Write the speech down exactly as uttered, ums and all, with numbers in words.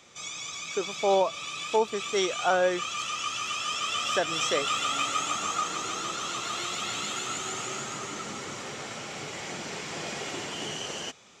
Triple four, four fifty oh seven six.